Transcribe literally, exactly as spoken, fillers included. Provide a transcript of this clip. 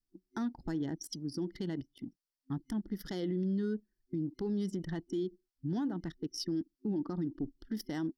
incroyable si vous ancrez l'habitude. Un teint plus frais et lumineux, une peau mieux hydratée, moins d'imperfections ou encore une peau plus ferme